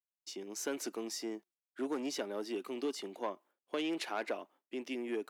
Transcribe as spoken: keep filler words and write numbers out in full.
行三次更新。如果你想了解更多情况，欢迎查找并订阅